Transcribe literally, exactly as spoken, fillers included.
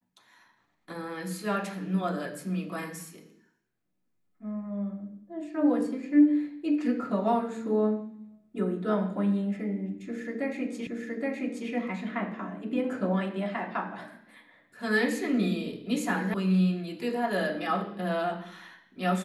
嗯，需要承诺的亲密关系。嗯，但是我其实一直渴望说有一段婚姻，甚至就是，但是其实，但是其实还是害怕的，一边渴望一边害怕吧。可能是你你想象婚姻，你对他的描呃描述。